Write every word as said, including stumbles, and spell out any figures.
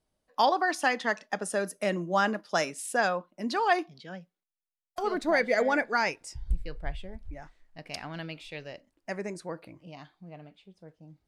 All of our Sidetracked episodes in one place. So enjoy. Enjoy. Celebratory of you. I want it right. You feel pressure? Yeah. Okay. I want to make sure that everything's working. Yeah. We got to make sure it's working.